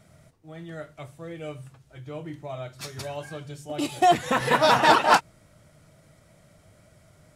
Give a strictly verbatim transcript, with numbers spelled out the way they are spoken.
When you're afraid of Adobe products, but you're also dyslexic.